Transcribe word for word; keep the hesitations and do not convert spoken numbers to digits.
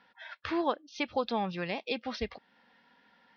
pour ces protons en violet et pour ces protons